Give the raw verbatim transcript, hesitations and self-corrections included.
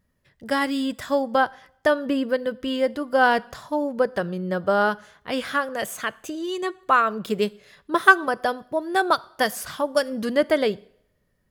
ꯒꯥꯔꯤ ꯊꯧꯕ ꯇꯝꯕꯤꯕ ꯅꯨꯄꯤ ꯑꯗꯨꯒ ꯊꯧꯕ ꯇꯝꯃꯤꯟꯅꯕ ꯑꯩꯍꯥꯛꯅ ꯁꯥꯊꯤꯅ ꯄꯥꯝꯈꯤꯗꯦ꯫ ꯃꯍꯥꯛ ꯃꯇꯝ ꯄꯨꯝꯅꯃꯛꯇ ꯁꯥꯎꯒꯟꯗꯨꯅꯇ ꯂꯩ꯫